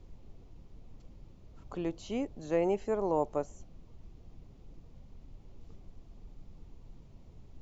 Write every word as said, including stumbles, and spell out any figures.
включи дженнифер лопес